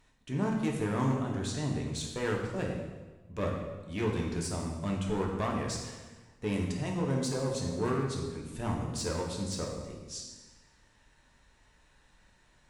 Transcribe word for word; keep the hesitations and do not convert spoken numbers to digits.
Do not give their own understandings fair play, but, yielding to some untoward bias, they entangle themselves in words and confound themselves in subtleties.